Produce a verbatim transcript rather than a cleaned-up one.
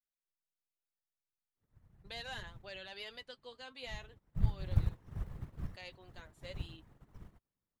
¿Verdad? Bueno, la vida me tocó cambiar por caer con cáncer y